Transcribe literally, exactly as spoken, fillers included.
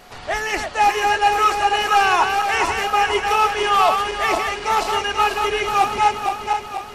El estadio de la Rosaleda, este manicomio, este coso de Martirico, campo, campo.